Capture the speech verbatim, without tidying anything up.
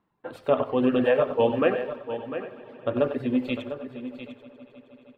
उसका अपोजिट हो जाएगा ऑगमेंट। ऑगमेंट मतलब किसी भी चीज का किसी भी चीज